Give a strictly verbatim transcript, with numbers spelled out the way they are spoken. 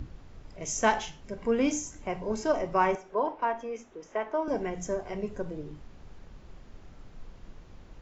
As such, the police have also advised both parties to settle the matter amicably.